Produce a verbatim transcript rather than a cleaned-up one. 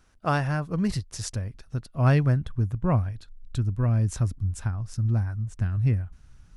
I have omitted to state that I went with the bride to the bride's husband's house and lands down here.